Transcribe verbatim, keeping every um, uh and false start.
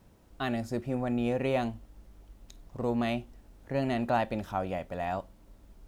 อ่านหนังสือพิมพ์วันนี้เรียงรู้ไหมเรื่องนั้นกลายเป็นข่าวใหญ่ไปแล้ว